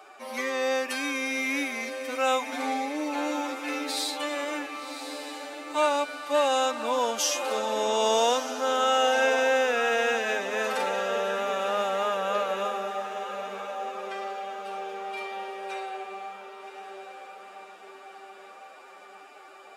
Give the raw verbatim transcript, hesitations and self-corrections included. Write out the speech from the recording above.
απάνω στον αέρα.